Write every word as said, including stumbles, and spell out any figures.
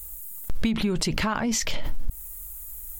bibliotekarisk